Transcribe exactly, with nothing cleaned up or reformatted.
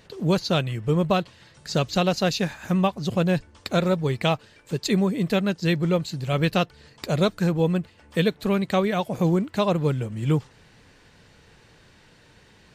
ወሳኒ እዩ ብምባል ክሳብ ሰላሳ ሽሕ ሕማቕ ዝኾነ ቀረብ ወይካ ፈጺሙ ኢንተርኔት ዘይብሎም ስድራቤታት ቀረብ ክህቦምን ኤሌክትሮኒካዊ ኣቑሑውን ከቕርበሎም ኢሉ